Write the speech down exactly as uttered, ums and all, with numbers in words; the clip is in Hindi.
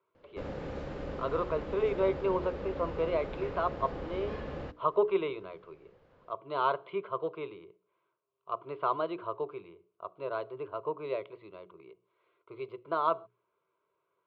किया। अगर वो कल्चरली यूनाइट नहीं हो सकते तो हम कह रहे हैं एटलीस्ट आप अपने हकों के लिए यूनाइट होइए, अपने आर्थिक हकों के लिए, अपने सामाजिक हकों के लिए, अपने राजनीतिक हकों के लिए एटलीस्ट यूनाइट होइए। क्योंकि जितना आप